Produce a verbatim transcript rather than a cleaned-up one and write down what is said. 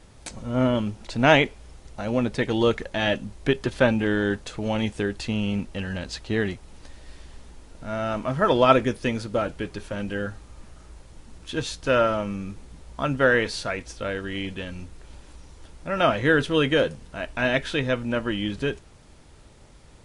Um, tonight, I want to take a look at Bitdefender twenty thirteen Internet Security. Um, I've heard a lot of good things about Bitdefender, just um, on various sites that I read, and I don't know, I hear it's really good. I, I actually have never used it.